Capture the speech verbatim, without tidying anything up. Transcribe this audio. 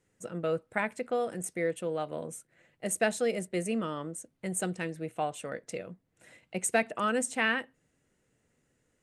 on both practical and spiritual levels, especially as busy moms, and sometimes we fall short too. Expect honest chat